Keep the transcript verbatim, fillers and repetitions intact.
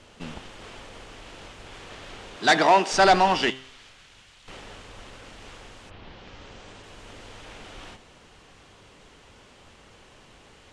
La grande salle à manger.